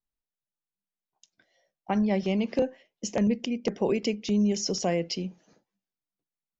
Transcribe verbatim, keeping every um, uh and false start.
Anja Jennecke ist ein Mitglied der Poetic Genius Society.